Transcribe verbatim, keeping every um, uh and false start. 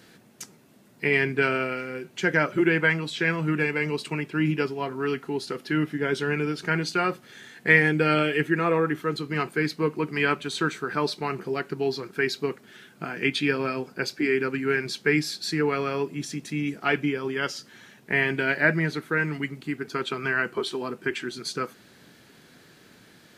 And uh, check out Who Dave Angles' channel, Who Dave Angles twenty-three. He does a lot of really cool stuff too if you guys are into this kind of stuff. And uh, if you're not already friends with me on Facebook, look me up. Just search for Hellspawn Collectibles on Facebook. Uh, H E L L S P A W N space C O L L E C T I B L E S. And uh, add me as a friend and we can keep in touch on there. I post a lot of pictures and stuff.